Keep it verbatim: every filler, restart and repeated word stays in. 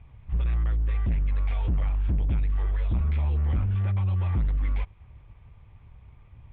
For that birthday cake in the Cobra. Bugatti for real, I'm Cobra. That bottle behind